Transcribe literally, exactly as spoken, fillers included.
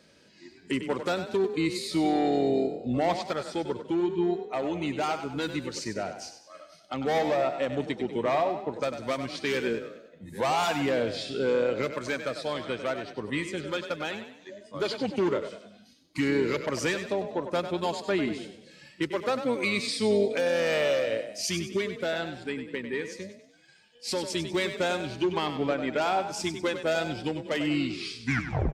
E, portanto, isso mostra, sobretudo, a unidade na diversidade. Angola é multicultural, portanto, vamos ter várias uh, representações das várias províncias, mas também das culturas que representam, portanto, o nosso país. E, portanto, isso é cinquenta anos de independência, são cinquenta anos de uma angolanidade, cinquenta anos de um país